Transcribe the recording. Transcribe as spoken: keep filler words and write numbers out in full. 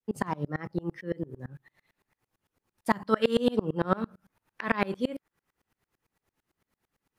ใจมากยิ่งขึ้นเนาะจากตัวเองเนาะอะไรที่